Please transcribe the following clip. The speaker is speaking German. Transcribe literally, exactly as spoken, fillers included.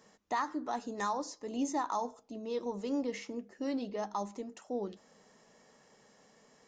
Darüber hinaus beließ er auch die merowingischen Könige auf dem Thron.